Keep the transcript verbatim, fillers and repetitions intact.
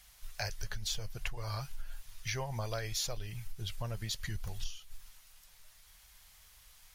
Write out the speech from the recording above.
At the Conservatoire, Jean Marais Sully was one of his pupils.